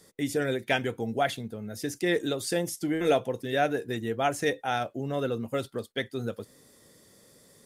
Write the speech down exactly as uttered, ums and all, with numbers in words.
hicieron el cambio con Washington. Así es que los Saints tuvieron la oportunidad de, de llevarse a uno de los mejores prospectos de la posición.